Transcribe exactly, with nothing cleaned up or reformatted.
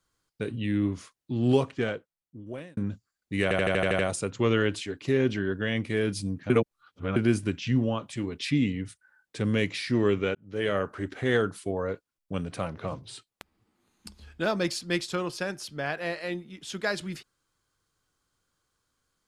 that you've looked at when the assets, whether it's your kids or your grandkids, and kind of what it is that you want to achieve to make sure that they are prepared for it when the time comes. No, it makes makes total sense, Matt. And, and you, so, guys, we've